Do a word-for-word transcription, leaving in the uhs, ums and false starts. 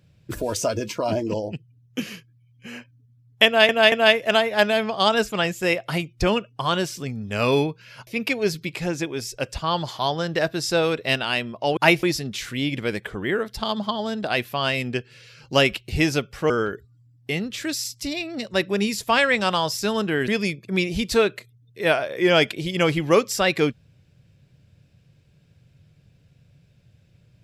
four-sided triangle. And I and I and I and I and I'm honest when I say I don't honestly know. I think it was because it was a Tom Holland episode, and I'm always, I'm always intrigued by the career of Tom Holland. I find like his approach interesting. Like when he's firing on all cylinders, really. I mean, he took, uh, you know, like he, you know, he wrote Psycho